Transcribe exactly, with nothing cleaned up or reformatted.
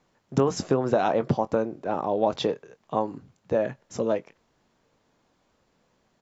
those films that are important uh I'll watch it um there so like